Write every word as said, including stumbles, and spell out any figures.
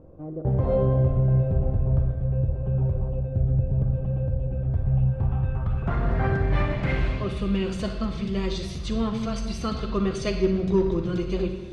Halo. Au sommaire, certains villages situés en face du centre commercial des Mugogo dans les territoires